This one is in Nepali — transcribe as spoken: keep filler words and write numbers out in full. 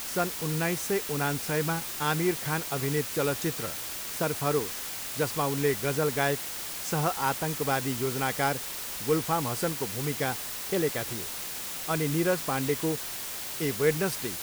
सन् उन्नाइस सय उनान्सयमा आमिर खान अभिनीत चलचित्र सरफरोस, जसमा उनले गजल गायक सह-आतङ्कवादी योजनाकार गुलफाम हसनको भूमिका खेलेका थिए, अनि नीरज पाण्डेको ए वेडनस्डे